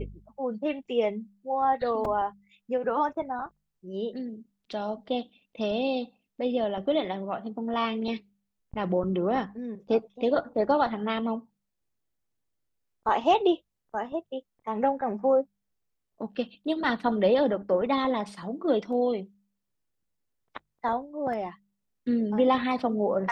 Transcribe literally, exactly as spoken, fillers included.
hùn thêm tiền mua đồ à, nhiều đồ hơn cho nó nhỉ. Ừ. Rồi ok. Thế bây giờ là quyết định là gọi thêm con Lan nha. Là bốn đứa à? Ừ, Thế ok. thế có, thế có gọi thằng Nam không? Gọi hết đi, gọi hết đi, càng đông càng vui. Ok. Nhưng mà phòng đấy ở được tối đa là sáu người thôi. Sáu người à? Ừ, Ờ, villa hai phòng ngủ ở được